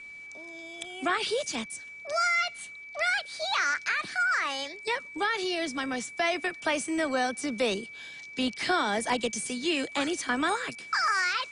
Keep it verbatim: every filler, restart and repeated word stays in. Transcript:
Mm. Right here, Chats. What? Right here? At home? Yep, right here is my most favourite place in the world to be. Because I get to see you anytime I like.